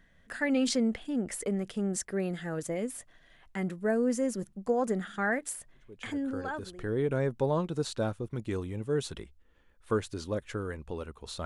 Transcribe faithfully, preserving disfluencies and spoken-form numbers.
carnation pinks in the king's greenhouses, and roses with golden hearts, which and occurred lovely. At this period, I have belonged to the staff of McGill University, first as lecturer in political science.